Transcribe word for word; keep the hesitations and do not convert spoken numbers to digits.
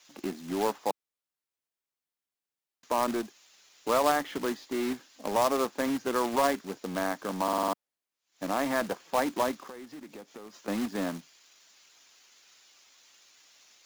is your fault. Responded, well, actually, Steve, a lot of the things that are right with the Mac are mine, and I had to fight like crazy to get those things in.